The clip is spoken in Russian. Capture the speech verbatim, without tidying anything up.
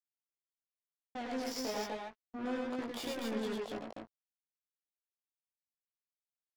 Алиса, ну включи музыку.